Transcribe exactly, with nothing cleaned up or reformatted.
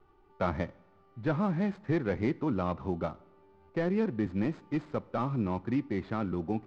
है। जहां है स्थिर रहे तो लाभ होगा। कैरियर बिजनेस इस सप्ताह नौकरी पेशा लोगों